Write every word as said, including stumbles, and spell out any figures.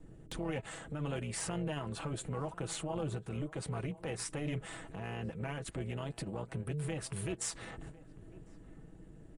Victoria. Mamelodi Sundowns host Moroka Swallows at the Lucas Maripe Stadium, and Maritzburg United welcome Bidvest Wits